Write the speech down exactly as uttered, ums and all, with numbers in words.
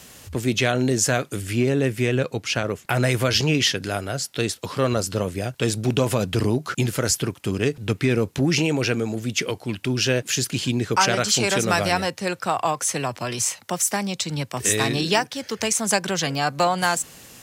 odpowiedzialny za wiele, wiele obszarów, a najważniejsze dla nas to jest ochrona zdrowia, to jest budowa dróg, infrastruktury. Dopiero później możemy mówić o kulturze, wszystkich innych obszarach Ale dzisiaj funkcjonowania. Rozmawiamy tylko o Xylopolis. Powstanie czy nie powstanie? Jakie tutaj są zagrożenia? Bo nas